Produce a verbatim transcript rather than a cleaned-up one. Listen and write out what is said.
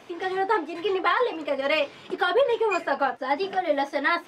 इनका जोरे तो हम जिंदगी निभा ले इनका जोरे ई कभी नहीं के हो सकत शादी कर लेला से ना